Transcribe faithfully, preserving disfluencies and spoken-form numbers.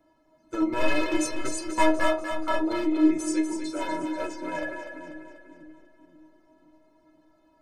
The man is Christopher Buck, currently in his second term as mayor.